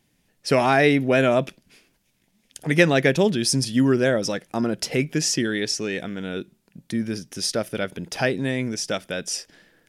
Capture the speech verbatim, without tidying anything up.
So I went up, and again, like I told you, since you were there, I was like, I'm going to take this seriously. I'm going to do this, the stuff that I've been tightening, the stuff that's